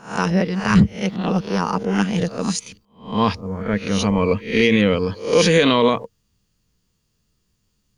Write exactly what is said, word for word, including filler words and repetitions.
hyödyntää teknologiaa apuna ehdottomasti. Mahtavaa, kaikki on samoilla linjoilla. Tosi hienoa olla